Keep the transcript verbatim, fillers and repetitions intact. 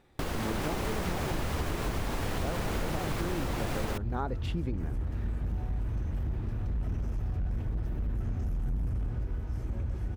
They're not achieving them.